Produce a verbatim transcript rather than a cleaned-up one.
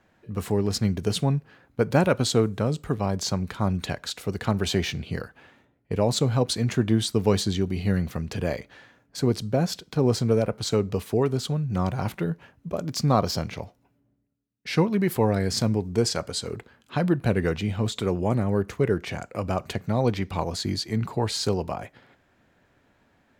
before listening to this one, but that episode does provide some context for the conversation here. It also helps introduce the voices you'll be hearing from today. So it's best to listen to that episode before this one, not after, but it's not essential. Shortly before I assembled this episode, Hybrid Pedagogy hosted a one-hour Twitter chat about technology policies in course syllabi.